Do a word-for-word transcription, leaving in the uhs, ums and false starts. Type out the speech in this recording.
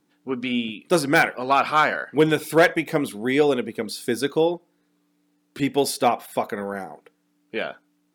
would be doesn't matter a lot higher. When the threat becomes real and it becomes physical, people stop fucking around. Yeah.